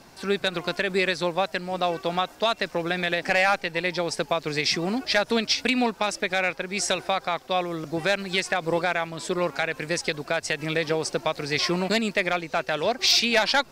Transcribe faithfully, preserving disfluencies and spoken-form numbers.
Pentru că trebuie rezolvate în mod automat toate problemele create de legea o sută patruzeci și unu și atunci primul pas pe care ar trebui să-l facă actualul guvern este abrogarea măsurilor care privesc educația din legea o sută patruzeci și unu în integralitatea lor și așa